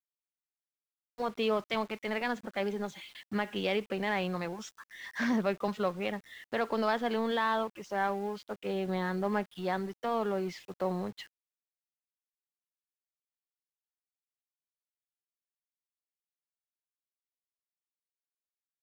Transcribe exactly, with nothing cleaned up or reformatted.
motivo, tengo que tener ganas porque a veces, no sé, maquillar y peinar ahí no me gusta, voy con flojera, pero cuando va a salir a un lado, que estoy a gusto, que me ando maquillando y todo, lo disfruto mucho.